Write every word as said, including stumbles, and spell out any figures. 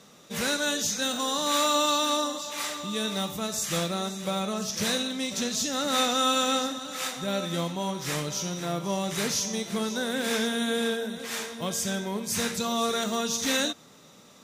فرشته هاش یه نفس دارن براش کل میکشن، دریا موجاشو نوازش میکنه، آسمون ستاره هاش کل